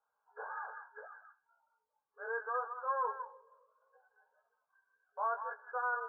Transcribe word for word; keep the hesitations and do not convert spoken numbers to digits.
मेरे दोस्तों, पाकिस्तान